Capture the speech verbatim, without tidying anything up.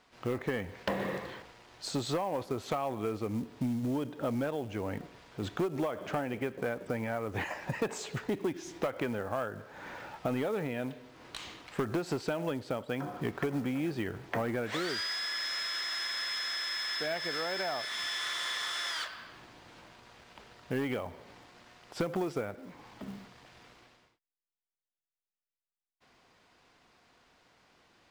Okay. So it's almost as solid as a wood, a metal joint. Because good luck trying to get that thing out of there. It's really stuck in there hard. On the other hand, for disassembling something, it couldn't be easier. All you got to do is back it right out. There you go. Simple as that.